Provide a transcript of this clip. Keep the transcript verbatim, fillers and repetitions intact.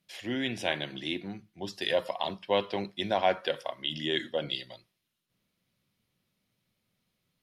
Früh in seinem Leben musste er Verantwortung innerhalb der Familie übernehmen.